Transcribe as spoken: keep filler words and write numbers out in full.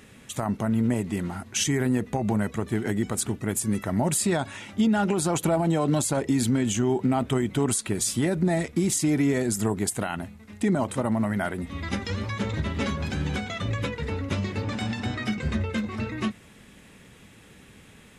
štampanim medijima, širenje pobune protiv egipatskog predsjednika Morsija i naglo zaoštravanje odnosa između NATO i Turske s jedne i Sirije s druge strane. Time otvaramo novinarenje.